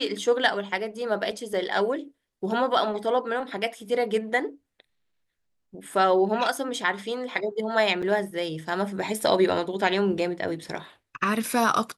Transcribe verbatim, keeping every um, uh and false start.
الشغل او الحاجات دي ما بقتش زي الاول، وهما بقى مطالب منهم حاجات كتيرة جدا. ف وهما اصلا مش عارفين الحاجات دي هما يعملوها ازاي، فاهمة؟ فبحس اه بيبقى مضغوط عليهم جامد قوي بصراحة. عارفة